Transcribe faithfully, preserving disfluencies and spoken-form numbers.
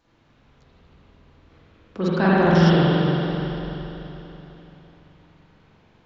пускай паршиво